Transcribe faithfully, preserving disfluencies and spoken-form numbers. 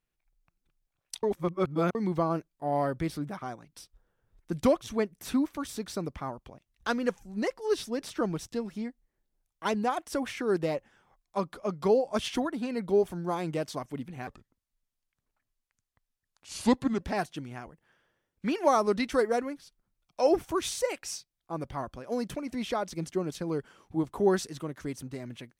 Before we move on, are basically the highlights. The Ducks went two for six on the power play. I mean, if Nicholas Lidstrom was still here, I'm not so sure that a, a goal, a shorthanded goal from Ryan Getzlaf would even happen. Slipping it past Jimmy Howard. Meanwhile, the Detroit Red Wings, zero for six on the power play. Only twenty-three shots against Jonas Hiller, who, of course, is going to create some damage